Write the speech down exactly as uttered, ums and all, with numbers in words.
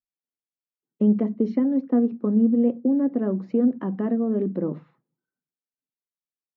En castellano está disponible una traducción a cargo del Prof.